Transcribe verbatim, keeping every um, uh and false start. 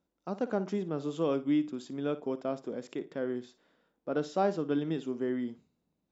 Other countries must also agree to similar quotas to escape tariffs but the size of the limits will vary